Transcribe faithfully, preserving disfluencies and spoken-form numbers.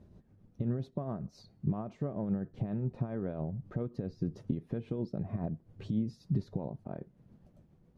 In response, Matra owner Ken Tyrrell protested to the officials and had Pease disqualified.